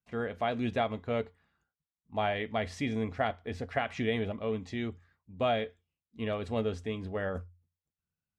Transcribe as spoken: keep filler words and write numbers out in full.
If I lose Dalvin Cook, my my season in crap it's a crapshoot anyways. I'm oh and two, but you know it's one of those things where